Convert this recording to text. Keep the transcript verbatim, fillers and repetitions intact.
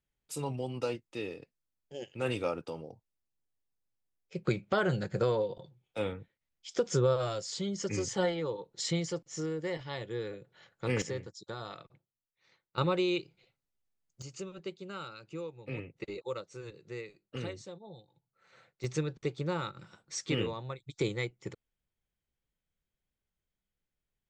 その問題ってうん。何があると思結構いっぱいあるんだけど、う？うん。一つは、新卒うん。採用、新卒で入るうん。学生たちが、あまり実務的な業務を持っうん。ておらず、で、会うん。社も実務的なスキルをうん。あんまり見ていないっていう